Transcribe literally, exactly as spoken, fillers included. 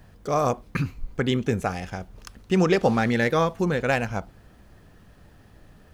ก็ พอดีมตื่นสายครับพี่มุดเรียกผมมามีอะไรก็พูดมาเลยก็ได้นะครับ